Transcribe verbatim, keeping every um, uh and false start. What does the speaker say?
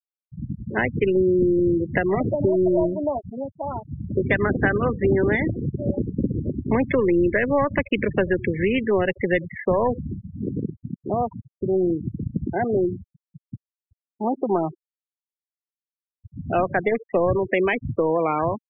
Ai, que lindo, tá mocinho. Esse amassá novinho, né? Muito lindo. Aí volta aqui para fazer outro vídeo, na hora que tiver de sol. Nossa, que lindo. Amei. Muito massa. Ó, cadê o sol? Não tem mais sol lá, ó.